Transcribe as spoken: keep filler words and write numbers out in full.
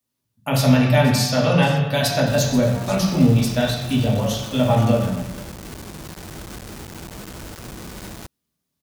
Els americans s'adonen que ha estat descobert pels comunistes i llavors l'abandonen.